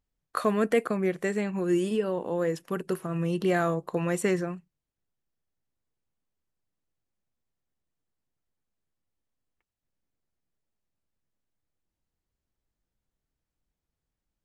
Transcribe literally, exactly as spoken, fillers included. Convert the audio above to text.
¿Cómo te conviertes en judío o es por tu familia o cómo es eso?